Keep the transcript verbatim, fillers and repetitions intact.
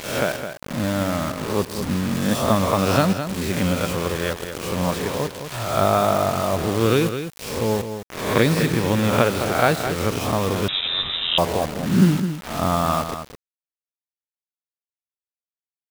от Стану Ханржан, з яким я теж говорив, як журналістів, говорив, що в принципі вони перед дислокацією вже починали робити атом.